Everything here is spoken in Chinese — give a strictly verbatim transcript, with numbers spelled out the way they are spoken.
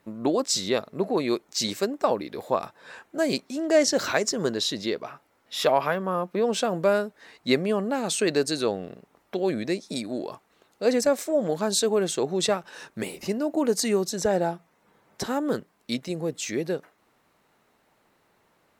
逻辑啊，如果有几分道理的话，那也应该是孩子们的世界吧。小孩嘛，不用上班，也没有纳税的这种多余的义务啊，而且在父母和社会的守护下，每天都过得自由自在的啊，他们一定会觉得